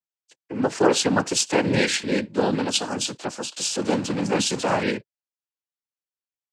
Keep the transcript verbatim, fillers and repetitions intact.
imma forsi ma tistenniex li jibdew minn saħansitra fl-istudenti universitarji.